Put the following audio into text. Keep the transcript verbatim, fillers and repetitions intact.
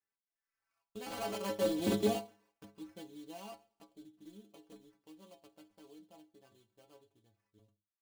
Una gravadora Telemedia us seguirà a complir el que disposa l'apartat següent per a finalitzar la liquidació.